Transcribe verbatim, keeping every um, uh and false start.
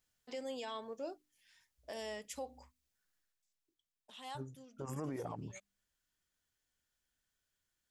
Antalya'nın yağmuru e, çok hayat Hız- Hızlı bir durdurur yağmur. seviye.